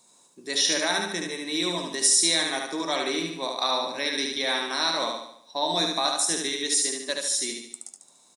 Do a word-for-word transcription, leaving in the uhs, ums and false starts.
Deŝirante neniun de sia natura lingvo aŭ religianaro, homoj pace vivis inter si.